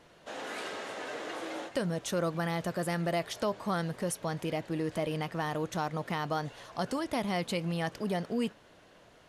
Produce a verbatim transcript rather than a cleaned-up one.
Tömött sorokban álltak az emberek Stockholm központi repülőterének várócsarnokában. A túlterheltség miatt ugyan új